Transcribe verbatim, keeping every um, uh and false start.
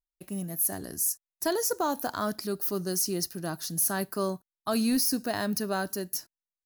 checking in at Sellers. Tell us about the outlook for this year's production cycle. Are you super amped about it?